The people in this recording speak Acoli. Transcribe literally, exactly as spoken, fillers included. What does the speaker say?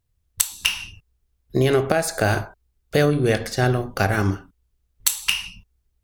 Nino Paska pe oywek calo karama.